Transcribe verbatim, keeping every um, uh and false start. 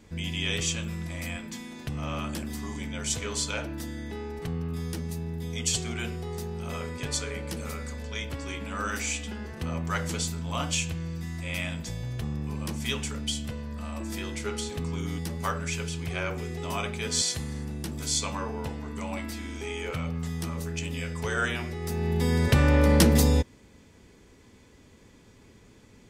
mediation and uh, improving their skill set. Each student uh, gets a, a completely nourished uh, breakfast and lunch, and uh, field trips. Uh, field trips include partnerships we have with Nauticus. This summer we're, we're going to the uh, uh, Virginia Aquarium.